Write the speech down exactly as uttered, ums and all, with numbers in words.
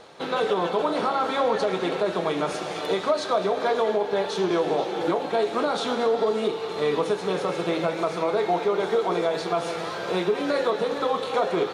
ライトとともに花火を打ち上げていきたいと思います。えー、詳しくはよんかいの表終了後、よんかい裏終了後に、えー、ご説明させていただきますのでご協力お願いします。えー、グリーンライト点灯企画